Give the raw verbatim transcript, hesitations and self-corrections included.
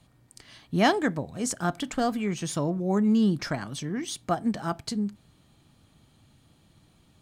Younger boys, up to twelve years or so, wore knee trousers, buttoned up to